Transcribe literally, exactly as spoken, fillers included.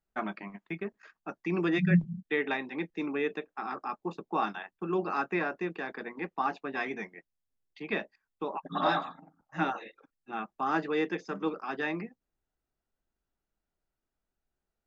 काम रखेंगे, ठीक है। अब तीन बजे का डेडलाइन देंगे, तीन बजे तक आ, आपको सबको आना है, तो लोग आते आते क्या करेंगे, पाँच बजा ही देंगे, ठीक है। तो अब पाँच, हाँ हाँ, पाँच बजे तक सब लोग आ जाएंगे।